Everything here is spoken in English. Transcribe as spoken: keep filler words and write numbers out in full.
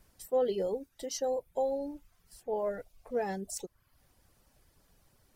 folio to show all four Grand Slams.